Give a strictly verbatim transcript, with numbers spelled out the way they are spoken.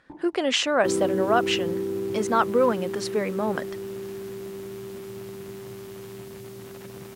Who can assure us that an eruption is not brewing at this very moment?